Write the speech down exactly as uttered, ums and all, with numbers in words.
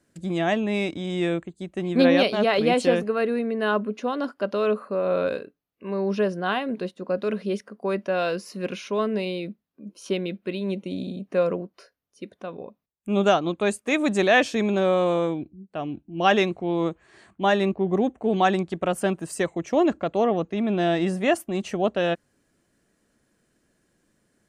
гениальные и какие-то невероятные Не-не, я, я сейчас открытия. говорю именно об ученых, которых э, мы уже знаем, то есть у которых есть какой-то совершенный, всеми принятый труд, типа того. Ну да, ну то есть ты выделяешь именно там маленькую, маленькую группку, маленький процент из всех ученых, которые вот именно известны и чего-то